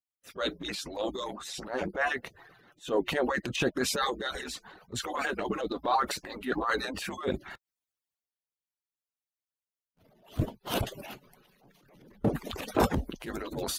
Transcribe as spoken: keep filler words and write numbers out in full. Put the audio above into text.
thread-based logo snapback. So can't wait to check this out, guys. Let's go ahead and open up the box and get right into it. Give it a little